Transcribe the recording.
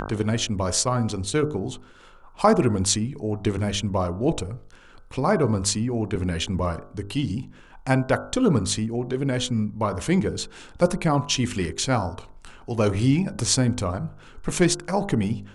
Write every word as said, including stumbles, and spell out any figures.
divination by signs and circles, hydromancy or divination by water, cleidomancy or divination by the key, and dactylomancy or divination by the fingers, that the Count chiefly excelled, although he, at the same time, professed alchemy